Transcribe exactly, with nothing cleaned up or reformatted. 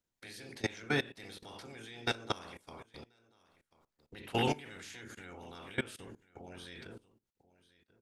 Bizim tecrübe ettiğimiz Batı müziğinden dahi farklı. Bir tulum gibi bir şey üflüyor onlar biliyorsun o müziği de.